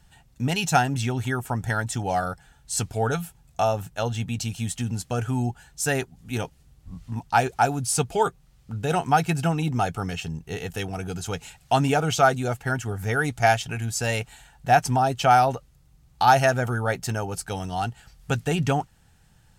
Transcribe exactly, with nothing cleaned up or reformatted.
Many times you'll hear from parents who are supportive of L G B T Q students, but who say, you know, I, I would support, they don't, my kids don't need my permission if they want to go this way. On the other side, you have parents who are very passionate who say, that's my child. I have every right to know what's going on, but they don't